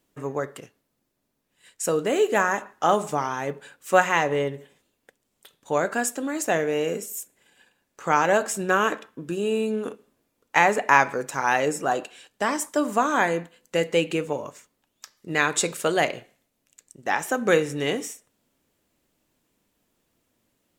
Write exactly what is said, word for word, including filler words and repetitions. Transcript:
never working. So they got a vibe for having poor customer service, products not being as advertised. Like, that's the vibe that they give off. Now, Chick-fil-A, that's a business.